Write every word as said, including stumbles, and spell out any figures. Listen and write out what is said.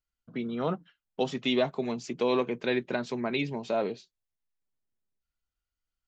opinión positiva como en sí todo lo que trae el transhumanismo, ¿sabes?